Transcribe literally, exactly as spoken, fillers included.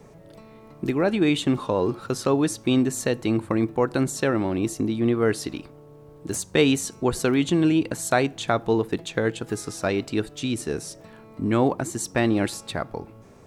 The graduation hall has always been the setting for important ceremonies in the university. The space was originally a side chapel of the Church of the Society of Jesus, known as the Spaniards' Chapel.